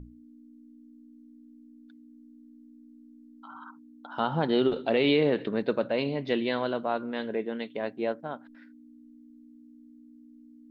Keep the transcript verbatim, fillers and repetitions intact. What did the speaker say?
हाँ हाँ जरूर। अरे ये तुम्हें तो पता ही है जलियांवाला बाग में अंग्रेजों ने क्या किया था।